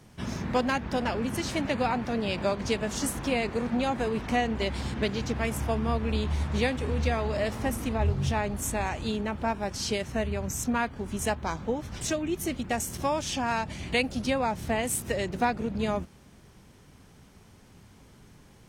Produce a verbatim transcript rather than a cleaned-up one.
Ponadto na ulicy Świętego Antoniego, gdzie we wszystkie grudniowe weekendy będziecie Państwo mogli wziąć udział w festiwalu grzańca i napawać się ferią smaków i zapachów. Przy ulicy Wita Stwosza Ręki Dzieła Fest, dwa grudniowe.